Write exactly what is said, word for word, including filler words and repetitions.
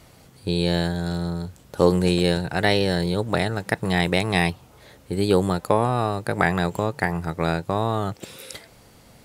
Thì uh, thường thì ở đây nhốt bẻ là cách ngày bẻ ngày. Thì ví dụ mà có các bạn nào có cần hoặc là có